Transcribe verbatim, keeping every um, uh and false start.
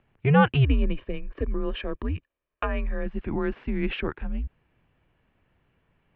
You're not eating anything, said Marilla sharply, eyeing her as if it were a serious shortcoming.